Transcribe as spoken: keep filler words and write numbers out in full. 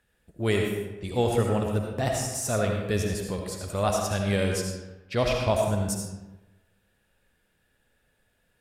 with the author of one of the best-selling business books of the last ten years, Josh Kaufman's